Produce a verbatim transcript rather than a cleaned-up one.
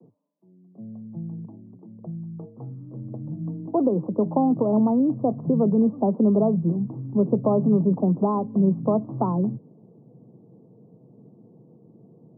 O Deixa Que Eu Conto é uma iniciativa do Unicef no Brasil. Você pode nos encontrar no Spotify,